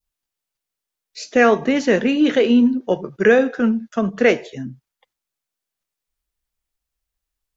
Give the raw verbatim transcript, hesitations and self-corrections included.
Stel dizze rige yn op breuken fan tredjin.